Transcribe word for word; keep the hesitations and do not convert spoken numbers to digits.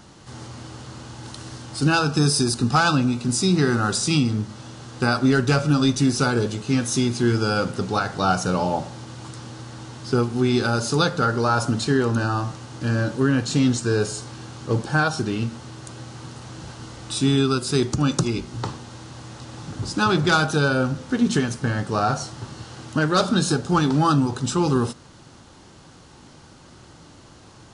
So now that this is compiling, you can see here in our scene that we are definitely two-sided. You can't see through the, the black glass at all. So if we uh, select our glass material now, and we're going to change this opacity to, let's say, zero point eight. So now we've got a pretty transparent glass. My roughness at zero point one will control the reflection.